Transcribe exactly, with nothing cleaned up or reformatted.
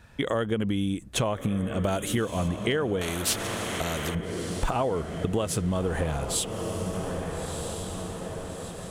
We are going to be talking about here on the airwaves uh, the power the Blessed Mother has.